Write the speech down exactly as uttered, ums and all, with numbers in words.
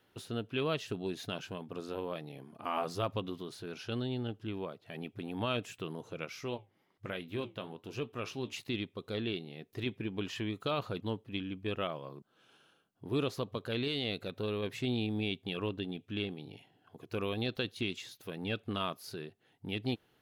Просто наплевать, что будет с нашим образованием, а Западу-то совершенно не наплевать. Они понимают, что ну хорошо, пройдет там, вот уже прошло четыре поколения, три при большевиках, одно при либералах. Выросло поколение, которое вообще не имеет ни рода, ни племени, у которого нет отечества, нет нации, нет ни